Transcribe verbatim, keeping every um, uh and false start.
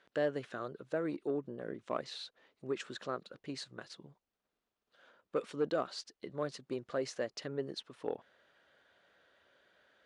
There they found a very ordinary vice in which was clamped a piece of metal. But for the dust, it might have been placed there ten minutes before.